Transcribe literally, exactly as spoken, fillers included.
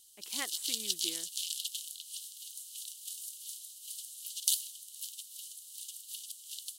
I can't see you, dear.